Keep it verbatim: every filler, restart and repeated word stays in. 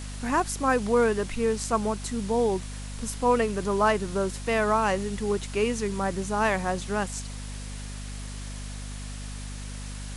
Perhaps my word appears somewhat too bold, postponing the delight of those fair eyes into which gazing my desire has rest.